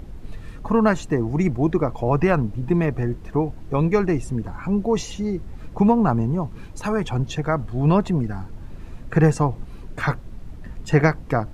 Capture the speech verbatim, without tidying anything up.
코로나 시대 우리 모두가 거대한 믿음의 벨트로 연결되어 있습니다. 한 곳이 구멍나면요, 사회 전체가 무너집니다. 그래서 각 제각각